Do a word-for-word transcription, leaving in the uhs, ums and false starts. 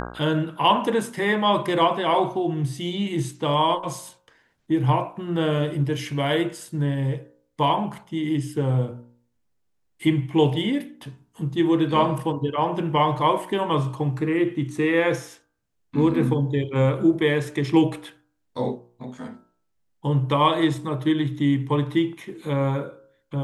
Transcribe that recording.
Ein anderes Thema, gerade auch um Sie, ist das, wir hatten äh, in der Schweiz eine Bank, die ist äh, implodiert und die wurde dann Ja. von der anderen Bank aufgenommen, also konkret die C S wurde von Mhm. der äh, U B S geschluckt. Oh, okay. Und da ist natürlich die Politik äh,